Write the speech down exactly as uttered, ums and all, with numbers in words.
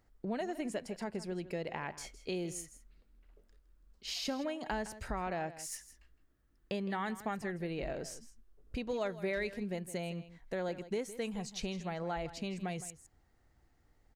one of the things that TikTok is really good at is showing us products in non-sponsored videos. People are very convincing. They're like, this thing has changed my life, changed my